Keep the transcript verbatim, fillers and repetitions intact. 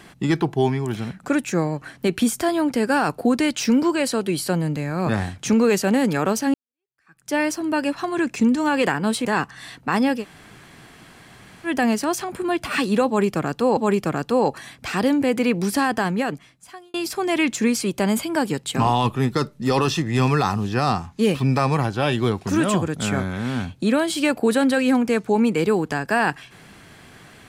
이게 또 보험이고 그러잖아요. 그렇죠. 네, 비슷한 형태가 고대 중국에서도 있었는데요. 네. 중국에서는 여러 상이 각자의 선박의 화물을 균등하게 나눠시다. 만약에 을 당해서 상품을 다 잃어버리더라도 버리더라도 다른 배들이 무사하다면 상인이 손해를 줄일 수 있다는 생각이었죠. 아, 그러니까 여럿이 위험을 나누자, 예. 분담을 하자 이거였군요. 그렇죠, 그렇죠. 예. 이런 식의 고전적인 형태의 보험이 내려오다가